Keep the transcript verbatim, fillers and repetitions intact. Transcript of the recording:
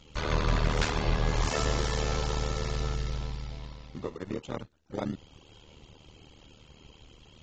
Dobry wieczór, Glenn.